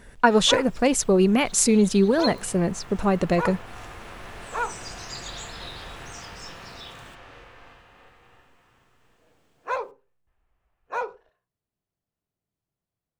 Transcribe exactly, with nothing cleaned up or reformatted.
I will show the place where we met soon as you will, Excellence, replied the beggar.